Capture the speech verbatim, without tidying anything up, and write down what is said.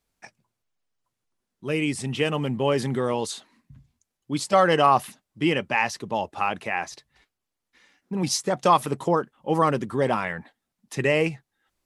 Ladies and gentlemen, boys and girls, we started off being a basketball podcast. Then we stepped off of the court over onto the gridiron. Today,